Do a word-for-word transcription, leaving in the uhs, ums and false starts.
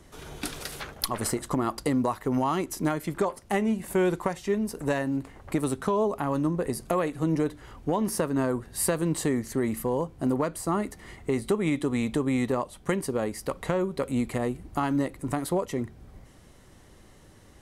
Obviously it's come out in black and white. Now if you've got any further questions, then give us a call. Our number is oh eight hundred, one seven oh, seven two three four and the website is w w w dot printerbase dot co dot u k. I'm Nick and thanks for watching.